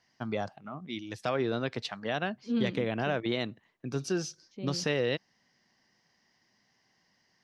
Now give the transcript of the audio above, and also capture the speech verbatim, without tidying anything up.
chambeara, ¿no? Y le estaba ayudando a que chambeara mm, y a que ganara sí. bien. Entonces, sí. no sé, ¿eh?